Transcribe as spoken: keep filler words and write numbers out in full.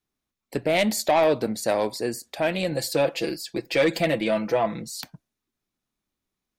The band styled themselves as "Tony and the Searchers" with Joe Kennedy on drums.